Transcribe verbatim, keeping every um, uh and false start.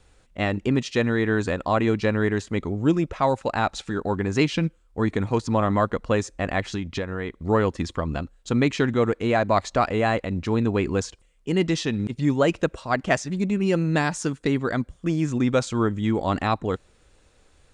and image generators and audio generators to make really powerful apps for your organization, or you can host them on our marketplace and actually generate royalties from them. So make sure to go to A I box dot A I and join the waitlist. In addition, if you like the podcast, if you could do me a massive favor and please leave us a review on Apple or